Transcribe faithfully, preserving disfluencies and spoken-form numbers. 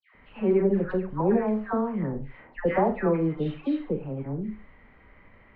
Hated him the first moment I saw him, but that's no reason she should hate him.